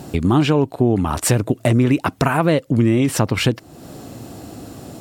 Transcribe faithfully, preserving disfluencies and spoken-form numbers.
manželku, má dcerku Emily a práve u nej sa to všetko